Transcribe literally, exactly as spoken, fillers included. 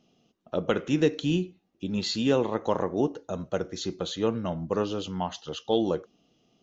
A partir d'aquí inicia el recorregut amb participació en nombroses mostres col·lectives.